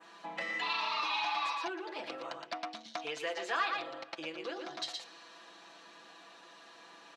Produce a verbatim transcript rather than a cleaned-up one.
So look, everyone. Here's their designer, Ian Wilmot.